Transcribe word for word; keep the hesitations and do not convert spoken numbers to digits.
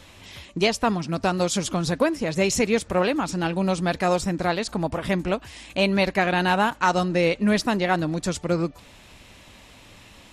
Ya estamos notando sus consecuencias. Ya hay serios problemas en algunos mercados centrales, como por ejemplo en Mercagranada, a donde no están llegando muchos productos